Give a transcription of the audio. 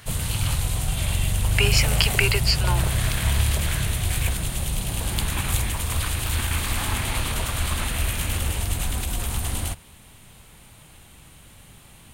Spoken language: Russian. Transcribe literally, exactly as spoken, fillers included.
Песенки перед сном.